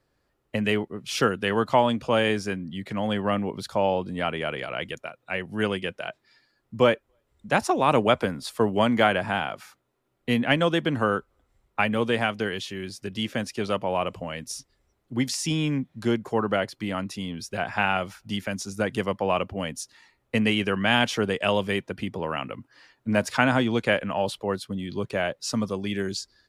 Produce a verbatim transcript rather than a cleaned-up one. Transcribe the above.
And they were sure they were calling plays and you can only run what was called and yada, yada, yada. I get that. I really get that. But that's a lot of weapons for one guy to have. And I know they've been hurt. I know they have their issues. The defense gives up a lot of points. We've seen good quarterbacks be on teams that have defenses that give up a lot of points, and they either match or they elevate the people around them. And that's kind of how you look at in all sports when you look at some of the leaders